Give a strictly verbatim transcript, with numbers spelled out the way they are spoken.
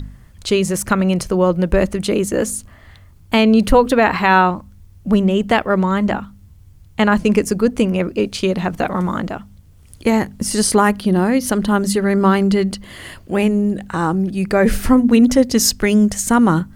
Jesus coming into the world and the birth of Jesus. And you talked about how we need that reminder. And I think it's a good thing each year to have that reminder. Yeah, it's just like, you know, sometimes you're reminded when um, you go from winter to spring to summer.